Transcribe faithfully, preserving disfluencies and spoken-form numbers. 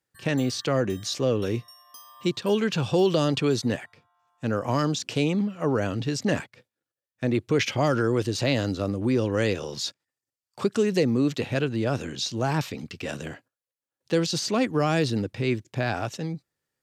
Kenny started slowly. He told her to hold on to his neck, and her arms came around his neck, and he pushed harder with his hands on the wheel rails. Quickly they moved ahead of the others, laughing together. There was a slight rise in the paved path, and